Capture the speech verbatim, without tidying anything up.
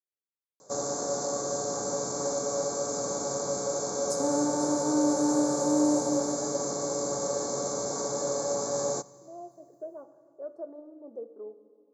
Nossa, que legal. Eu também me mudei pro